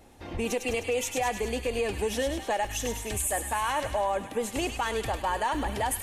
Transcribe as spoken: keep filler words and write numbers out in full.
BJP ने पेश किया दिल्ली के लिए विजन, करप्शन फ्री सरकार और बिजली पानी का वादा, महिला